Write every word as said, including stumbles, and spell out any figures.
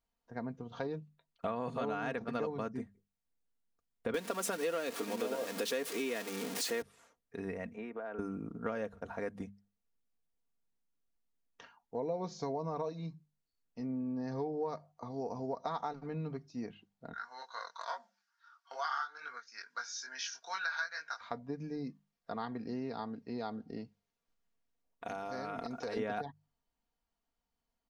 انت كمان انت متخيل اللي اه انا هو انت عارف انا تتجوز الابهات دي. دي. طب انت مثلا ايه رأيك في اللي الموضوع ده؟ هو انت شايف ايه يعني؟ انت شايف يعني ايه بقى ال- رأيك في الحاجات دي؟ والله بص، هو انا رأيي ان هو هو هو اعقل منه بكتير، يعني هو ك- كأب هو اعقل منه بكتير، بس مش في كل حاجة انت هتحدد لي انا اعمل ايه اعمل ايه اعمل ايه. يعني فاهم، آه انت انت هي في